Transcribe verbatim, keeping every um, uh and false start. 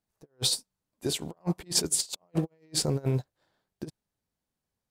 there's this round piece that's sideways, and then